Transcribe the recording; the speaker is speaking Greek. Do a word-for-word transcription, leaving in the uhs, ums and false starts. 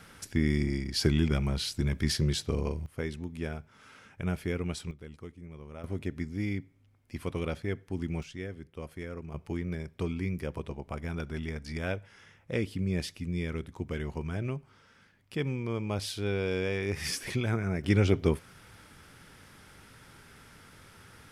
στη σελίδα μας, στην επίσημη στο Facebook, για ένα αφιέρωμα στον ιταλικό κινηματογράφο, και επειδή η φωτογραφία που δημοσιεύει το αφιέρωμα, που είναι το link από το propaganda τελεία gr, έχει μια σκηνή ερωτικού περιεχομένου, και μας ε, στείλανε ανακοίνωση από το